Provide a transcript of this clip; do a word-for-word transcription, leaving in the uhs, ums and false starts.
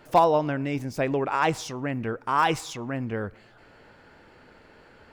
fall on their knees and say, Lord, I surrender, I surrender.